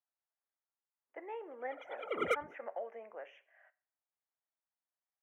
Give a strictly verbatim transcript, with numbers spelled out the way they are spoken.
The name Linton comes from Old English,